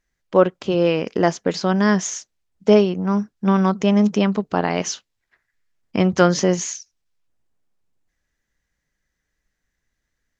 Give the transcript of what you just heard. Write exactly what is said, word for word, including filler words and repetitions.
porque las personas de ahí no, no, no tienen tiempo para eso. Entonces,